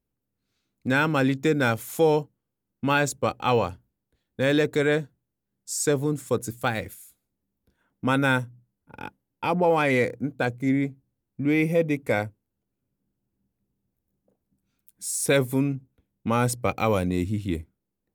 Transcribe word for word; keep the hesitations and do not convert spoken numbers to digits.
na-amalite na four miles per hour n'elekere seven forty-five mana agbawanye ntakịrị ruo ihe dịka seven miles per hour n'ehihie.